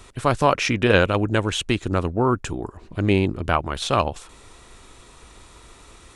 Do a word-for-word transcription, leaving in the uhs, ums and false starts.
If I thought she did, I would never speak another word to her. I mean, about myself.